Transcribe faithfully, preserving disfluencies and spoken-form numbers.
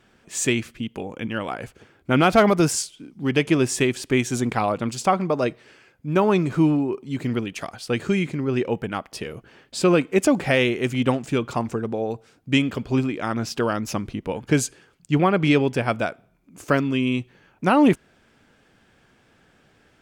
safe people in your life. Now, I'm not talking about those ridiculous safe spaces in college. I'm just talking about like knowing who you can really trust, like who you can really open up to. So like, it's okay if you don't feel comfortable being completely honest around some people, because you want to be able to have that friendly, not only